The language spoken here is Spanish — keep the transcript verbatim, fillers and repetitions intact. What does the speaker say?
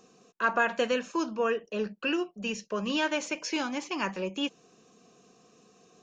Aparte del fútbol, el club disponía de secciones en atletismo.